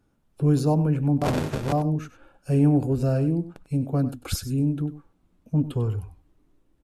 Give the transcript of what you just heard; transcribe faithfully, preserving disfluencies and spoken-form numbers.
Dois homens montados em cavalos em um rodeio enquanto perseguindo um touro.